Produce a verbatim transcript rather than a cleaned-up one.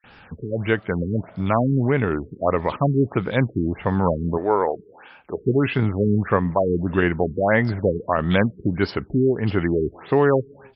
The project announced nine winners out of hundreds of entries from around the world. The solutions range from biodegradable bags that are meant to disappear into the Earth's soil